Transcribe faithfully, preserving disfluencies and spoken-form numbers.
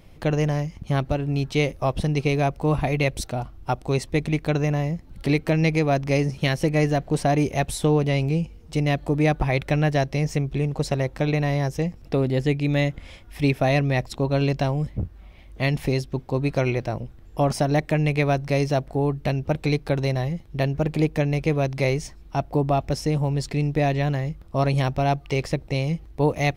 कर देना है। यहाँ पर नीचे ऑप्शन दिखेगा आपको हाइड ऐप्स का, आपको इस पर क्लिक कर देना है। क्लिक करने के बाद गाइज़ यहाँ से गाइज़ आपको सारी ऐप्स शो हो जाएंगी जिन ऐप को भी आप हाइड करना चाहते हैं। सिंपली इनको सेलेक्ट कर लेना है यहाँ से। तो जैसे कि मैं फ्री फायर मैक्स को कर लेता हूँ एंड फेसबुक को भी कर लेता हूँ। और सेलेक्ट करने के बाद गाइज़ आपको डन पर क्लिक कर देना है। डन पर क्लिक करने के बाद गाइज़ आपको वापस से होम स्क्रीन पे आ जाना है और यहाँ पर आप देख सकते हैं वो ऐप